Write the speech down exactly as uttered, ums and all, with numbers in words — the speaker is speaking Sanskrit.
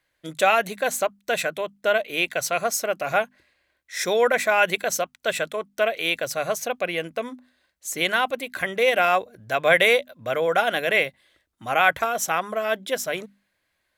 पञ्चाधिकसप्तशतोत्तरएकसहस्रतः षोडशाधिकसप्तशतोत्तरएकसहस्रपर्यन्तं सेनापति खण्डेराव् दभडे बरोडानगरे मराठासाम्राज्यसैन्यस्य